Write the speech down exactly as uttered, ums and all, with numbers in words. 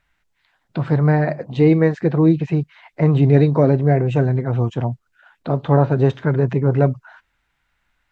तो फिर मैं जेई मेंस के थ्रू ही किसी इंजीनियरिंग कॉलेज में एडमिशन लेने का सोच रहा हूँ. तो आप थोड़ा सजेस्ट कर देते कि मतलब